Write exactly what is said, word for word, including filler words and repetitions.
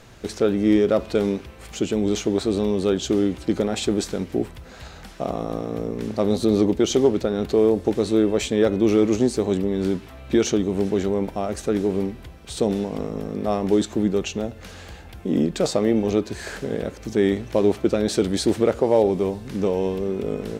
Ekstraligi raptem w przeciągu zeszłego sezonu zaliczyły kilkanaście występów. A nawiązując do tego pierwszego pytania, to pokazuje właśnie, jak duże różnice choćby między pierwszoligowym poziomem a ekstraligowym są na boisku widoczne. I czasami może tych, jak tutaj padło w pytaniu, serwisów brakowało do, do